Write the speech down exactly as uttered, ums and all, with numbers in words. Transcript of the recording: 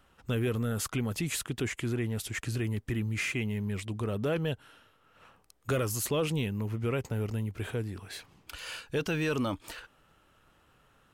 наверное, с климатической точки зрения, с точки зрения перемещения между городами гораздо сложнее, но выбирать, наверное, не приходилось. Это верно.